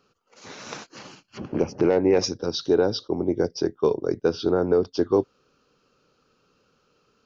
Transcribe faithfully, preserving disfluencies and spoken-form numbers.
Gaztelaniaz eta euskaraz komunikatzeko gaitasuna neurtzeko proba.